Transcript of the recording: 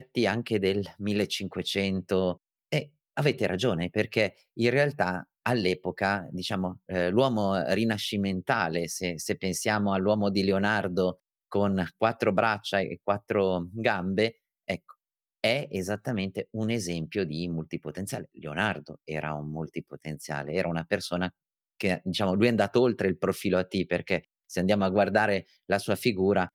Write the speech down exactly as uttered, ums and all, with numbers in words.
anche del millecinquecento e avete ragione perché in realtà all'epoca, diciamo, ehm, l'uomo rinascimentale, se se pensiamo all'uomo di Leonardo con quattro braccia e quattro gambe, ecco, è esattamente un esempio di multipotenziale. Leonardo era un multipotenziale, era una persona che diciamo lui è andato oltre il profilo A T, perché se andiamo a guardare la sua figura